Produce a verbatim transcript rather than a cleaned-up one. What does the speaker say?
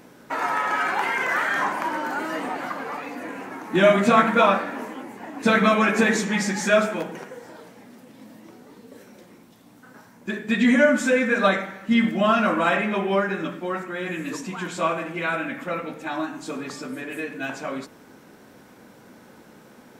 You know, we talk about, talk about what it takes to be successful. Did, did you hear him say that, like, he won a writing award in the fourth grade and his teacher saw that he had an incredible talent and so they submitted it and that's how he...